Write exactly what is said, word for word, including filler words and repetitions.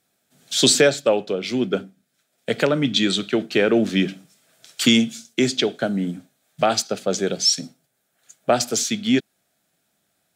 Sucesso da autoajuda é que ela me diz o que eu quero ouvir, que este é o caminho, basta fazer assim, basta seguir